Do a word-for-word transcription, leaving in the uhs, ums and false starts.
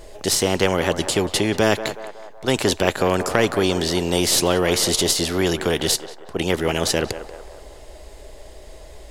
to Sandown where he had the Kill two back. Blinkers back on. Craig Williams in these slow races just is really good at just putting everyone else out of